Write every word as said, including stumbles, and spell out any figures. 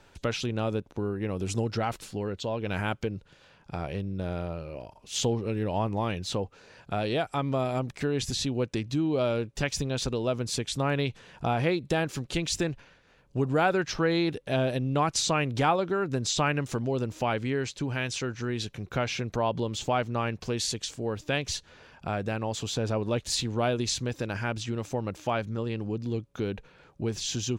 especially now that we're, you know, there's no draft floor. It's all going to happen uh, in uh, so you know online. So uh, yeah, I'm uh, I'm curious to see what they do. Uh, texting us at eleven six ninety. Uh, hey, Dan from Kingston. Would rather trade uh, and not sign Gallagher than sign him for more than five years. Two hand surgeries, a concussion problems, five nine, plays six four. Thanks. Uh, Dan also says, I would like to see Riley Smith in a Habs uniform at five million dollars. Would look good with Suzuki.